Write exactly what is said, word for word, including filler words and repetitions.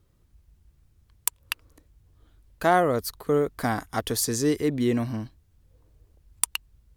Carrot koro ka atɔsodze ebien ho.